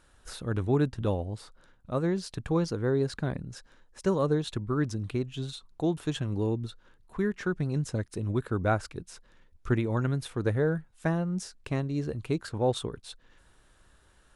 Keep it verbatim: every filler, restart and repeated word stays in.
are devoted to dolls, others to toys of various kinds, still others to birds in cages, goldfish in globes, queer chirping insects in wicker baskets, pretty ornaments for the hair, fans, candies, and cakes of all sorts.